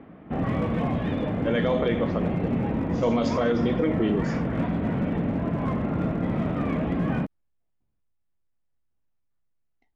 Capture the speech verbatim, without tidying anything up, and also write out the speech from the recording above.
É legal para ir com a família. São umas praias bem tranquilas.